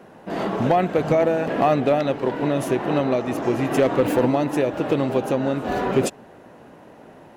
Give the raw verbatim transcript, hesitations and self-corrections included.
Bani pe care an de an ne propunem să-i punem la dispoziția performanței atât în învățământ cât și